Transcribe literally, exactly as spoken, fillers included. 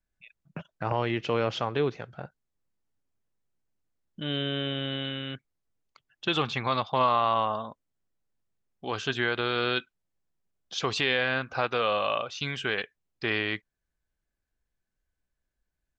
然后一周要上六天班。嗯，这种情况的话，我是觉得，首先他的薪水得